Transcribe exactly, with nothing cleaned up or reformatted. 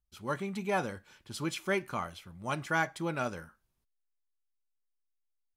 working together to switch freight cars from one track to another.